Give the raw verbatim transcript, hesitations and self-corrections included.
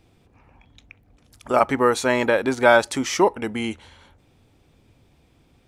A lot of people are saying that this guy is too short to be